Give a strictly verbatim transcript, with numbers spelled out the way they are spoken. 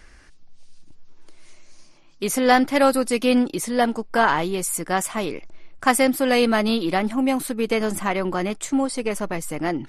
이슬람 테러 조직인 이슬람국가 아이에스가 사 일 카셈 솔레이마니 이란 혁명수비대 전 사령관의 추모식에서 발생한